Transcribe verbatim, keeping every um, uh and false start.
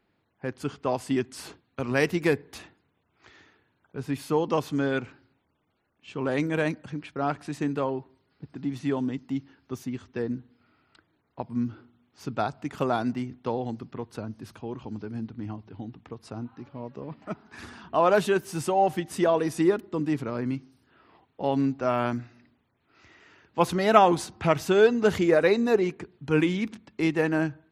hat sich das jetzt erledigt. Es ist so, dass wir schon länger eigentlich im Gespräch sind, auch mit der Division Mitte, dass ich dann ab dem Sabbatical-Ende hier hundert Prozent ins Chor komme. Dann müssen wir mich halt hundert Prozent haben. Aber das ist jetzt so offizialisiert und ich freue mich. Und äh, was mir als persönliche Erinnerung bleibt in diesen